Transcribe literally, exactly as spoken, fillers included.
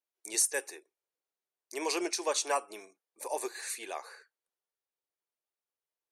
Niestety, nie możemy czuwać nad nim w owych chwilach.